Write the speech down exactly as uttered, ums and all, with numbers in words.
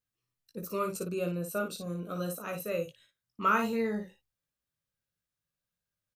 It's going to be an assumption unless I say, my hair